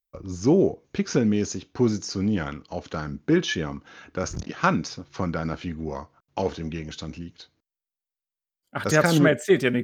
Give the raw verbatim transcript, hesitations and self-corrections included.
So pixelmäßig positionieren auf deinem Bildschirm, dass die Hand von deiner Figur auf dem Gegenstand liegt. Ach, Das der hat's schon mal kann erzählt, ja, 'ne